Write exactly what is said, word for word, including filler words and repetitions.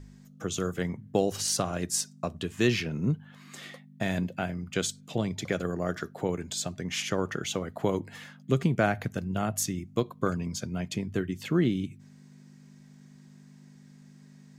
preserving both sides of division. And I'm just pulling together a larger quote into something shorter. So I quote, looking back at the Nazi book burnings in nineteen thirty-three,